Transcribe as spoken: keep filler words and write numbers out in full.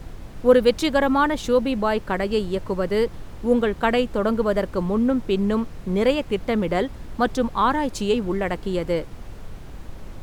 ஒரு வெற்றிகரமான ஷோபிபாய் கடையை இயக்குவது உங்கள் கடை தொடங்குவதற்கு முன்னும் பின்னும் நிறைய திட்டமிடல் மற்றும் ஆராய்ச்சியை உள்ளடக்கியது.